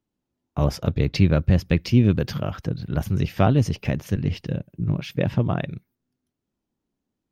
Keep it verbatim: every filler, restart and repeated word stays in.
Aus objektiver Perspektive betrachtet lassen sich Fahrlässigkeitsdelikte nur schwer vermeiden.